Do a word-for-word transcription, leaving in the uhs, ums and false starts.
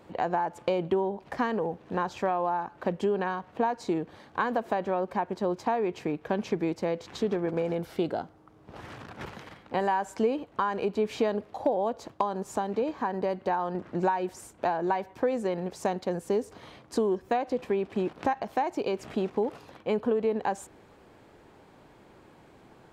That's Edo, Kano, Nasarawa, Kaduna, Plateau, and the Federal Capital Territory contributed to the remaining figure. And lastly, an Egyptian court on Sunday handed down life, uh, life prison sentences to thirty-three pe thirty-eight people, including a